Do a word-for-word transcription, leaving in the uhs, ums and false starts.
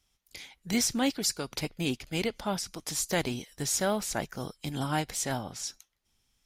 This microscope technique made it possible to study the cell cycle in live cells.